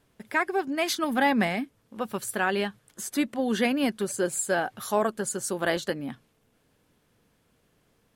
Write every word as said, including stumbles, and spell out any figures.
Как в днешно време в Австралия стои положението с хората с увреждания?